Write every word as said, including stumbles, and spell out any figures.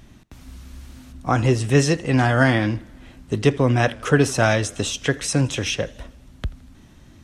On his visit in Iran, the diplomat criticized the strict censorship.